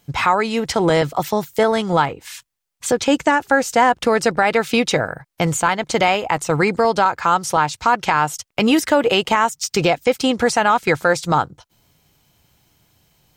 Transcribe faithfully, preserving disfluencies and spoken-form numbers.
empower you to live a fulfilling life. So take that first step towards a brighter future and sign up today at Cerebral.com slash podcast and use code ACAST to get fifteen percent off your first month.